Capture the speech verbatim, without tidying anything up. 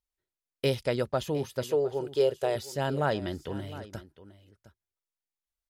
Ehkä jopa suusta suuhun kiertäessään laimentuneilta.